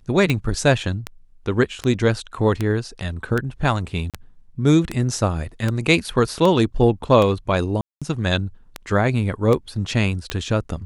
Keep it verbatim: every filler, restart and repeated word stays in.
The waiting procession, the richly dressed courtiers and curtained palanquin, moved inside, and the gates were slowly pulled closed by lines of men dragging at ropes and chains to shut them.